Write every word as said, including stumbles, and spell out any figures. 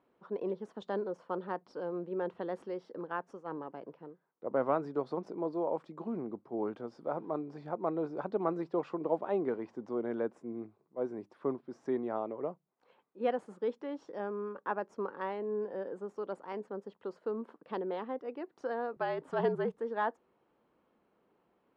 auch ein ähnliches Verständnis von hat, ähm, wie man verlässlich im Rat zusammenarbeiten kann. Dabei waren Sie doch sonst immer so auf die Grünen gepolt. Das hat man sich, hat man, hatte man sich doch schon darauf eingerichtet, so in den letzten, weiß ich nicht, fünf bis zehn Jahren, oder? Ja, das ist richtig. Ähm, aber zum einen äh, ist es so, dass einundzwanzig plus fünf keine Mehrheit ergibt äh, bei zweiundsechzig Rats.